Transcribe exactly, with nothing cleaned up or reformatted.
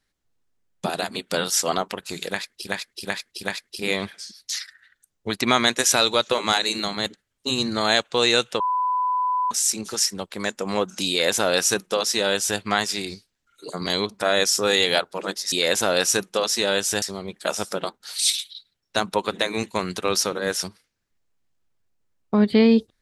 para mi persona, porque quieras, quieras, quieras, quieras que últimamente salgo a tomar y no me, y no he podido tomar cinco, sino que me tomo diez, a veces dos y a veces más y no me gusta eso de llegar por diez, a veces dos y a veces a mi casa, pero tampoco tengo un control sobre eso. Oye,